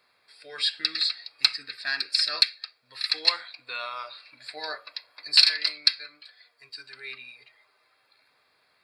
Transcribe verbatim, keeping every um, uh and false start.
four screws into the fan itself before the before inserting them into the radiator.